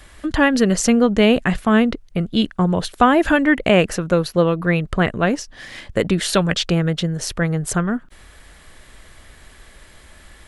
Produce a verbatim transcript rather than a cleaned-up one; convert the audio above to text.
Sometimes in a single day, I find and eat almost five hundred eggs of those little green plant lice that do so much damage in the spring and summer.